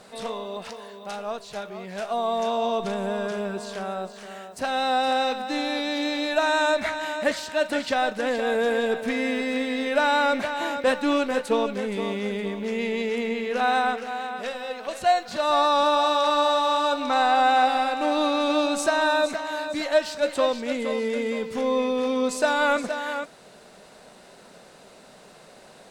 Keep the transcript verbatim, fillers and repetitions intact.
تو برات شبیه آب شب، تقدیرم عشق تو کرده پیرم، بدون تو میمیرم. ای حسین جان منوسم، بی عشق تو میپوسم.